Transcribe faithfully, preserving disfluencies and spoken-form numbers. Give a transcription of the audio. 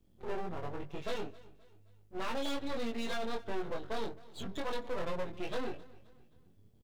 நடவடிக்கைகள் நாடளாவிய ரீதியிலான தேர்தல்கள் சுற்றுவளைப்பு நடவடிக்கைகள்